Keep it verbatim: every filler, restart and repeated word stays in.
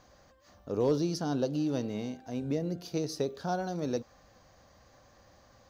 रोज़ी सां लॻी वञे ऐं ॿियनि खे सेखारण में लॻी